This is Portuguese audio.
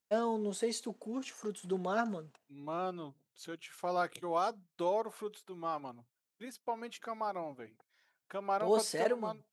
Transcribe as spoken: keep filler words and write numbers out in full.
Não, não sei se tu curte frutos do mar, mano. Mano, se eu te falar que eu adoro frutos do mar, mano. Principalmente camarão, velho. Camarão. Pô, sério, mano?